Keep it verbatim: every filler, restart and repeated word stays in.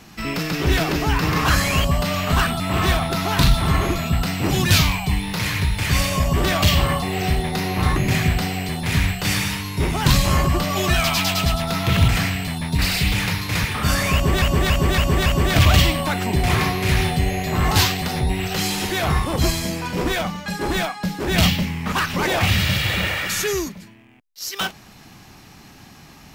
Shoot!